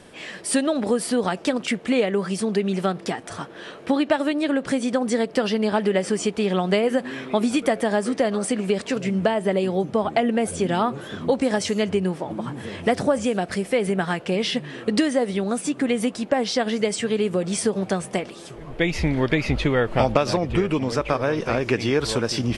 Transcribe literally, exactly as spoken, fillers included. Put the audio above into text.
Ce nombre sera quintuplé à l'horizon deux mille vingt-quatre. Pour y parvenir, le président directeur général de la société irlandaise, en visite à Tarazout, a annoncé l'ouverture d'une base à l'aéroport El Messira, opérationnelle dès novembre. La troisième après Fès et Marrakech, deux avions ainsi que les équipages chargés d'assurer les vols y seront installés. En basant deux de nos appareils à Agadir, cela signifie